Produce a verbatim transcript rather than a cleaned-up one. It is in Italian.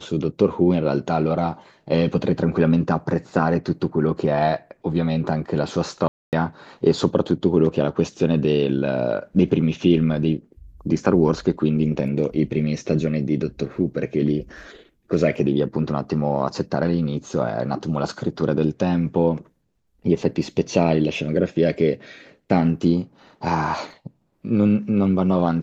su Doctor Who, in realtà allora eh, potrei tranquillamente apprezzare tutto quello che è ovviamente anche la sua storia e soprattutto quello che è la questione del- dei primi film di, di Star Wars, che quindi intendo i primi stagioni di Doctor Who, perché lì cos'è che devi appunto un attimo accettare all'inizio? È un attimo la scrittura del tempo, gli effetti speciali, la scenografia che tanti ah, non, non vanno avanti